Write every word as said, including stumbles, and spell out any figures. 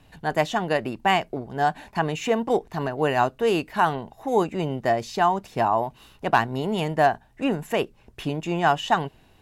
那在上个礼拜五呢，他们宣布他们为了要对抗货运的萧条，要把明年的运费平均要上